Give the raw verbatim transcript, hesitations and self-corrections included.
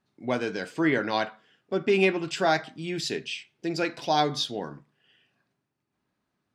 whether they're free or not, but being able to track usage, things like CloudSwarm.